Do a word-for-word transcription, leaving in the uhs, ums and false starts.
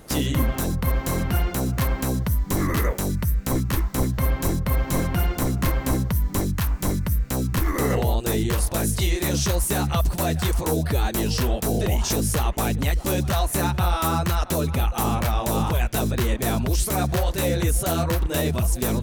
G. Он ее спасти решился, обхватив руками жопу. Три часа поднять пытался, а она только орала. В это время муж с работы лесорубной восвернул.